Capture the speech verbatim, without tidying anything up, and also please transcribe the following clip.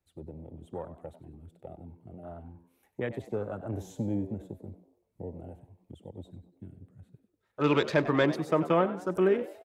with them. It was what impressed me most about them. And um, yeah, just the, and the smoothness of them more than anything was what was, you know, impressive. A little bit temperamental sometimes, I believe.